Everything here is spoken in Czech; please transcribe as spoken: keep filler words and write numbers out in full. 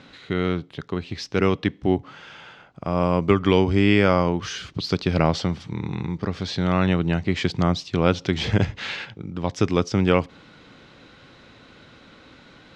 takových stereotypů byl dlouhý a už v podstatě hrál jsem profesionálně od nějakých šestnácti let, takže dvacet let jsem dělal